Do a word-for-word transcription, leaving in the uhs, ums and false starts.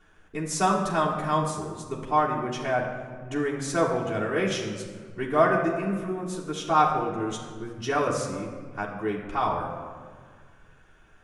In some town councils, the party which had, during several generations, regarded the influence of the stadtholders with jealousy had great power.